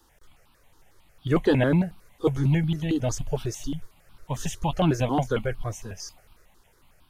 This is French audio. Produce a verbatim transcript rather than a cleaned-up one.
Iokannan, obnubilé dans ses prophéties, affiche pourtant les avances de la belle princesse.